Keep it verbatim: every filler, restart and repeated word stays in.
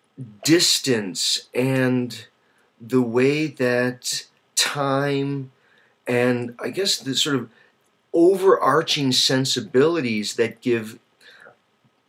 distance and the way that time and I guess the sort of overarching sensibilities that give